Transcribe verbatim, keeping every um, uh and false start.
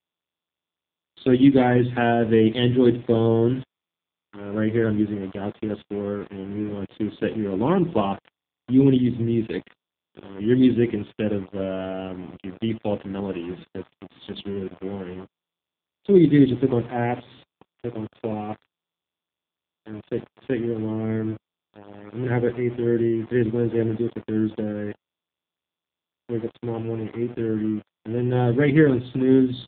So you guys have an Android phone. Uh, right here I'm using a Galaxy S four, and you want to set your alarm clock. You want to use music. Uh, your music instead of um, your default melodies. It's, it's just really boring. So what you do is you click on apps, click on clock, and set, set your alarm. Uh, I'm going to have it at eight thirty. Today's Wednesday. I'm going to do it for Thursday. Wake up tomorrow morning at eight thirty. And then uh, right here on snooze,